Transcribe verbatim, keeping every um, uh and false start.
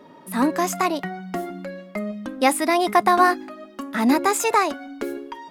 参加したり。安らぎ方はあなた次第。